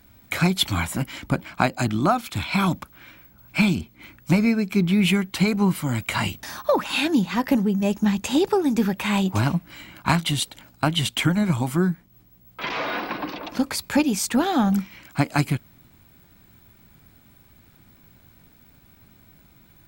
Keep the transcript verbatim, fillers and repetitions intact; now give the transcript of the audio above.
Kites, Martha, but I, I'd love to help. Hey, maybe we could use your table for a kite. Oh, Hammy, how can we make my table into a kite? Well, I'll just, I'll just turn it over. Looks pretty strong. I, I could...